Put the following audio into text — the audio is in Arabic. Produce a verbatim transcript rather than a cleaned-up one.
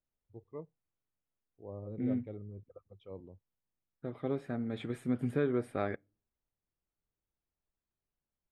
بكرة، وهنرجع امم. نكلم الكلام إن شاء الله. طب خلاص يا عم ماشي، بس ما تنساش بس.